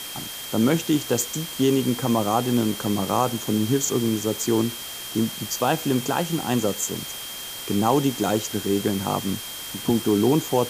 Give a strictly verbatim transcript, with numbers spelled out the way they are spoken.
an. Dann möchte ich, dass diejenigen Kameradinnen und Kameraden von den Hilfsorganisationen, die im Zweifel im gleichen Einsatz sind, genau die gleichen Regeln haben in puncto Lohnfortzahlung